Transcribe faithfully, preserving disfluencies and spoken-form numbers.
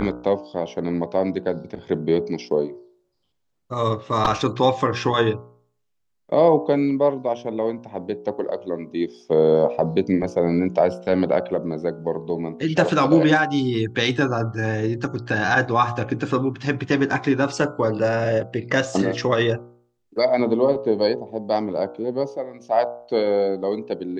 الطبخ عشان المطاعم دي كانت بتخرب بيوتنا شوية. اه، فعشان توفر شوية. اه، وكان برضه عشان لو انت حبيت تاكل أكلة نضيف، آه، حبيت مثلا ان انت عايز تعمل أكلة بمزاج برضه ما انتش انت في عارف العموم تلاقي. يعني بعيدا عن ان انت كنت قاعد لوحدك، انت في العموم بتحب تعمل اكل لنفسك ولا بتكسل انا شوية؟ لا، انا دلوقتي بقيت احب اعمل اكل مثلا ساعات، آه، لو انت بالليل